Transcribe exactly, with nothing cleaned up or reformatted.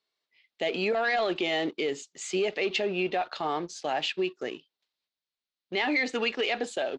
That U R L again is cfhou.com slash weekly. Now here's the weekly episode.